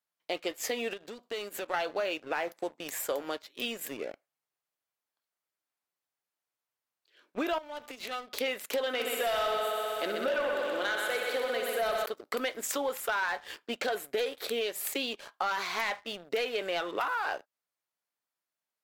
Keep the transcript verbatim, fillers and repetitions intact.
and continue to do things the right way, life will be so much easier. We don't want these young kids killing themselves, and literally, when I say killing themselves, committing suicide because they can't see a happy day in their lives.